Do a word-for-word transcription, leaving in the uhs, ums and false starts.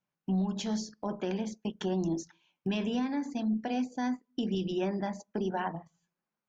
muchos hoteles pequeños, medianas empresas y viviendas privadas.